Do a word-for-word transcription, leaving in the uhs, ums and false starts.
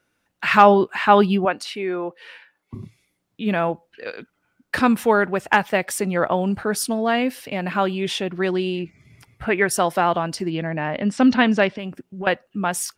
how how you want to, you know, come forward with ethics in your own personal life and how you should really put yourself out onto the internet. And sometimes I think what Musk